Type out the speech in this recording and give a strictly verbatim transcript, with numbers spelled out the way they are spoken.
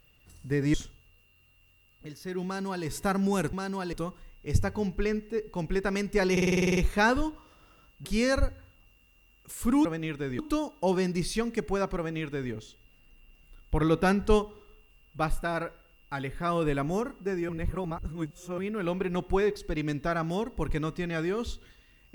de Dios. El ser humano, al estar muerto, humano, al esto, está complete, completamente alejado de cualquier fruto provenir de Dios, fruto o bendición que pueda provenir de Dios. Por lo tanto, va a estar alejado del amor de Dios. El hombre no puede experimentar amor porque no tiene a Dios.